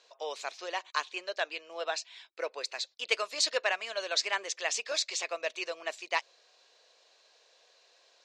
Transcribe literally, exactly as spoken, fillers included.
o Zarzuela, haciendo también nuevas propuestas. Y te confieso que para mí uno de los grandes clásicos, que se ha convertido en una cita